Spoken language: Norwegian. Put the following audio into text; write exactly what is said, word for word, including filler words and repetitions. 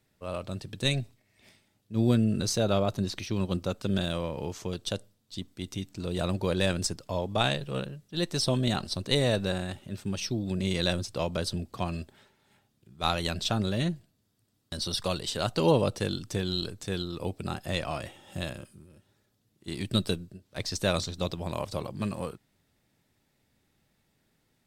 eller den type ting. Noen ser det har vært en diskusjon rundt dette med å, å få ChatGPT til å gjennomgå eleven sitt arbeid, og det er litt det samme igjen. Sant? Er det informasjon i eleven sitt arbeid som kan være gjenkjennelig, så skal ikke dette over til, til, til OpenAI, eh, uten at det eksisterer en slags databehandleravtaler. Men og,